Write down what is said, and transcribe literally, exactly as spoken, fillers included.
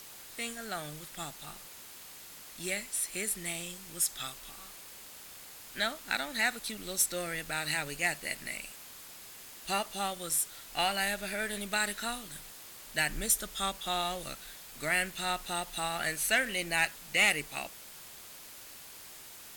thing alone with Pawpaw. Yes, his name was Pawpaw. No, I don't have a cute little story about how he got that name. Pawpaw was all I ever heard anybody call him. Not Mister Pawpaw or Grandpa Pawpaw, and certainly not Daddy Pawpaw.